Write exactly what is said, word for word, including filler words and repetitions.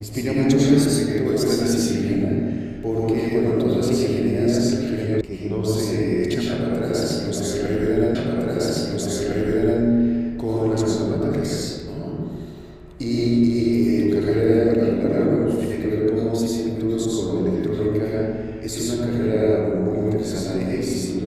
Inspira mucho respeto esta disciplina, porque bueno, todas las ingenierías requieren que no se echan para atrás, no se revelan para atrás, no se revelan con las matemáticas, ¿no? Y, y en carrera particular, tiene que ver con similitudes con electrónica, es una carrera muy interesante.